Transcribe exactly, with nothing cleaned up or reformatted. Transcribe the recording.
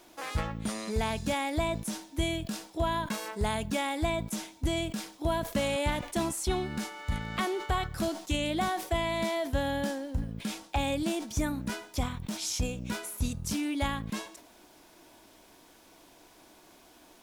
La galette des rois, la galette des rois. Fais attention à ne pas croquer la fève. Elle est bien cachée si tu la